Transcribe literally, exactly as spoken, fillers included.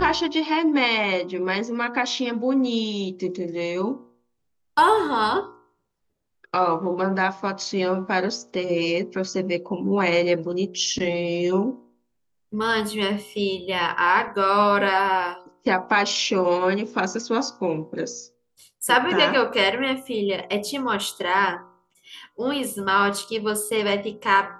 caixa de remédio, mas uma caixinha bonita, entendeu? Aham. Ó, vou mandar a fotinha para você, para você ver como é, ele é bonitinho. Mande, minha filha, agora. Se apaixone, faça suas compras, Sabe o que é que tá? eu quero, minha filha? É te mostrar um esmalte que você vai ficar